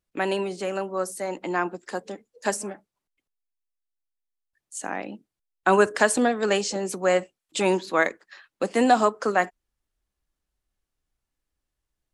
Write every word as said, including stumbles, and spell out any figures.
My name is Jalen Wilson, and I'm with customer. Sorry, I'm with customer relations with DreamsWork. Within the Hope Collective,